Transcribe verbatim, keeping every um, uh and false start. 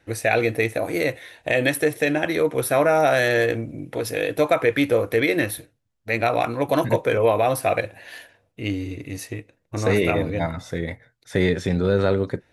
O sea, alguien te dice, oye, en este escenario, pues ahora eh, pues eh, toca Pepito, ¿te vienes? Venga, va, no lo conozco, pero va, vamos a ver. Y, y sí, no, no, está Sí, muy bien. no, sí, sí, sin duda es algo que